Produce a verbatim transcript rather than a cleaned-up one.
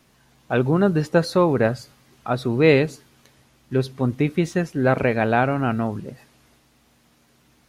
Algunas de estas obras, a su vez, los pontífices las regalaron a nobles.